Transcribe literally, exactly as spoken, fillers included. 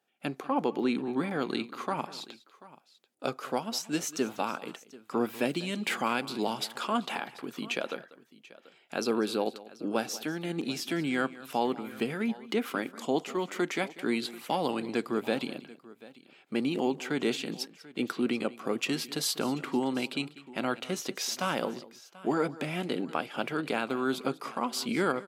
and probably rarely crossed. Across this divide, Gravettian tribes lost contact with each other. As a result, Western and Eastern Europe followed very different cultural trajectories following the Gravettian. Many old traditions, including approaches to stone tool making and artistic styles, were abandoned by hunter-gatherers across Europe